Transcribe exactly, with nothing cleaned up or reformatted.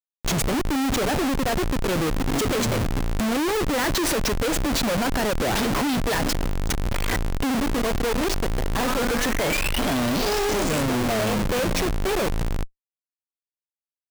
Sistemul niciodată deputatul cu trebuie. Citește. Nu îmi place să citesc pe cineva care doare. Cui îi place? Indică o promiște. Altfel te citesc. Deci, te rog.